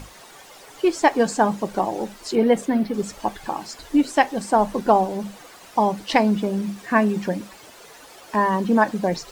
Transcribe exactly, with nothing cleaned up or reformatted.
If you set yourself a goal, so you're listening to this podcast, you've set yourself a goal of changing how you drink, and you might be very